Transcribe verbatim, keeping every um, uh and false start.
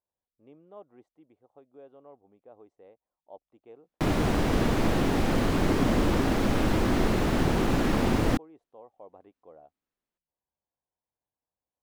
নিম্ন দৃষ্টি বিশেষজ্ঞ এজনৰ ভূমিকা হৈছে অপটিকেল স্তৰ সৰ্বাধিক কৰা